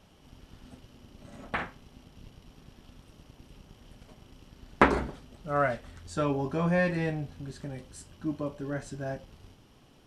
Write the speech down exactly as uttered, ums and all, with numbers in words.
All right, so we'll go ahead and I'm just going to scoop up the rest of that